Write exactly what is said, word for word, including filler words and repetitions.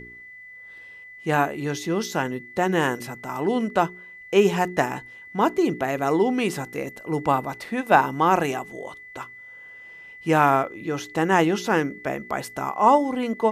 Ja jos jossain nyt tänään sataa lunta, ei hätää. Matin päivän lumisateet lupaavat hyvää marjavuotta. Ja jos tänään jossain päin paistaa aurinko,